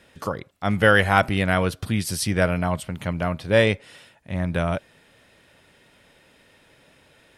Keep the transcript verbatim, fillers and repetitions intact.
great. I'm very happy, and I was pleased to see that announcement come down today. And uh,